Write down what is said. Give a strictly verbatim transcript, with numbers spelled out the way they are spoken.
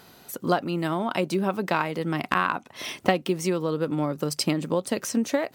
let me know. I do have a guide in my app that gives you a little bit more of those tangible tips and tricks.